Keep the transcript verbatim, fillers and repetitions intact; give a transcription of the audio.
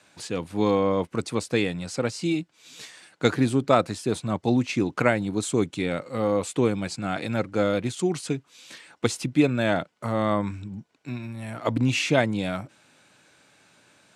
в, в противостоянии с Россией. Как результат, естественно, получил крайне высокие э, стоимость на энергоресурсы, постепенное э, обнищание